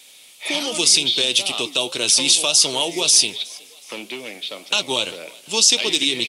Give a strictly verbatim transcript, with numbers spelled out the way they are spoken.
Como você impede que Total Crazies façam algo assim? Agora, você poderia me